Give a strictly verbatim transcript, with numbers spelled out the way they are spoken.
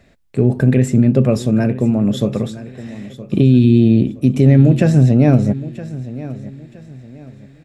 que buscan crecimiento personal como nosotros. Y, y tiene muchas enseñanzas.